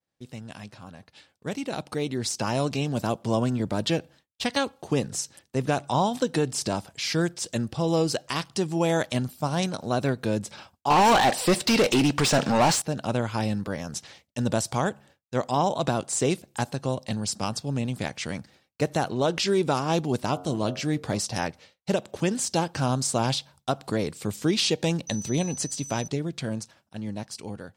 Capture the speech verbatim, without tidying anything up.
Everything iconic. Ready to upgrade your style game without blowing your budget? Check out Quince. They've got all the good stuff, shirts and polos, activewear, and fine leather goods, all at fifty to eighty percent less than other high-end brands. And the best part? They're all about safe, ethical, and responsible manufacturing. Get that luxury vibe without the luxury price tag. Hit up quince.com slash upgrade for free shipping and three sixty-five day returns on your next order.